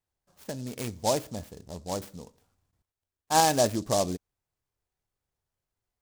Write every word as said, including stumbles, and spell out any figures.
send me a voice message, a voice note. And as you probably